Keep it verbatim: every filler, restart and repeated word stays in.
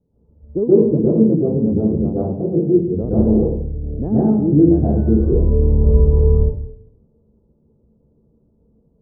Go to w w w dot epic dot org. Now here's Pastor Chris.